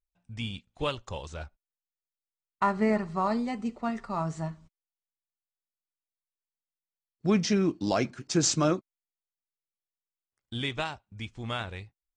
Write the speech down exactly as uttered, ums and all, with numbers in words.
di qualcosa. Aver voglia di qualcosa. Would you like to smoke? Le va di fumare?